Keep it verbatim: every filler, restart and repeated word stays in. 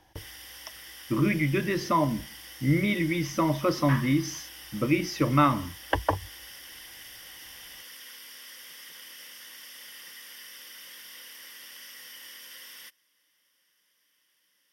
Rue du deux décembre mille huit cent soixante-dix, Bry-sur-Marne.